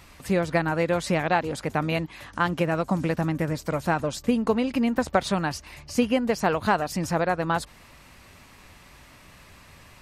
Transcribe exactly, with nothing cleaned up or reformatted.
ganaderos y agrarios que también han quedado completamente destrozados. cinco mil quinientas personas siguen desalojadas sin saber además